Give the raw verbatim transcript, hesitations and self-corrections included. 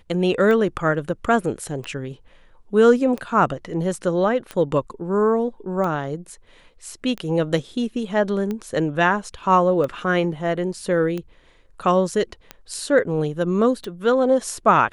in the early part of the present century, William Cobbett, in his delightful book Rural Rides, speaking of the heathy headlands and vast hollow of Hindhead in Surrey, calls it certainly the most villainous spot